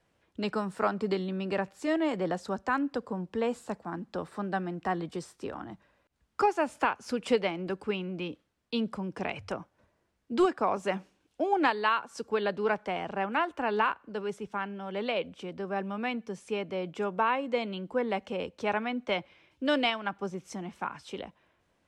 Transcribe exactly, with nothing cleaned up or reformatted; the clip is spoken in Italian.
nei confronti dell'immigrazione e della sua tanto complessa quanto fondamentale gestione. Cosa sta succedendo quindi in concreto? Due cose. Una là su quella dura terra e un'altra là dove si fanno le leggi, dove al momento siede Joe Biden in quella che chiaramente non è una posizione facile.